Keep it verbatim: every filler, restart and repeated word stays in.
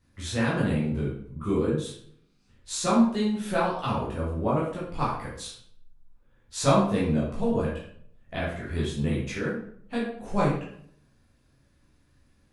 Examining the goods, something fell out of one of the pockets, something the poet, after his nature, had quite